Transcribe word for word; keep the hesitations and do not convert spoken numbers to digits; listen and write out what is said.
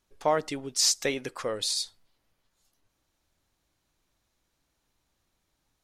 The party would stay the course.